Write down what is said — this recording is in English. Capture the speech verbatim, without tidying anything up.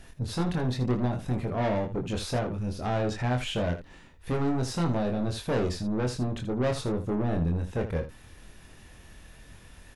and sometimes he did not think at all, but just sat with his eyes half shut, feeling the sunlight on his face and listening to the rustle of the wind in the thicket.